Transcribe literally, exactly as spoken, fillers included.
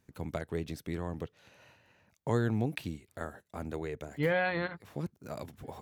come back, Raging Speedhorn, but Iron Monkey are on the way back. Yeah, yeah. What? Uh,